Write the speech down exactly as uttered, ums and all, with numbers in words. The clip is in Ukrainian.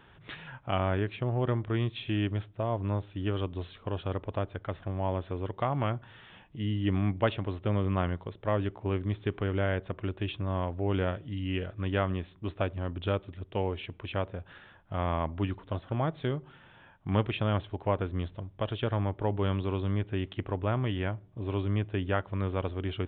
Якщо ми говоримо про інші міста, в нас є вже досить хороша репутація, яка сформувалася з роками, і ми бачимо позитивну динаміку. Справді, коли в місті появляється політична воля і наявність достатнього бюджету для того, щоб почати будь-яку трансформацію, ми починаємо спілкуватися з містом. В першу чергу ми пробуємо зрозуміти, які проблеми є, зрозуміти, як вони зараз вирішують